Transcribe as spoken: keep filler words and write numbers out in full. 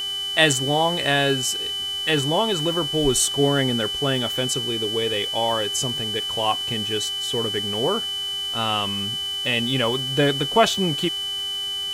as long as as long as Liverpool is scoring and they're playing offensively the way they are, it's something that Klopp can just sort of ignore. Um, and you know, the the question keep